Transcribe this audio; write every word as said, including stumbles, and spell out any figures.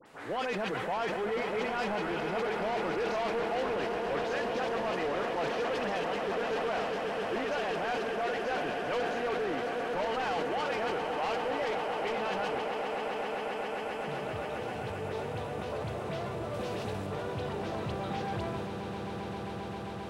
one eight hundred five three eight eight nine hundred is the number to call for this offer only, or send check or money order plus shipping and handling to this address. Visa and MasterCard accepted. No C O D. Call now one eight hundred five three eight eight nine hundred.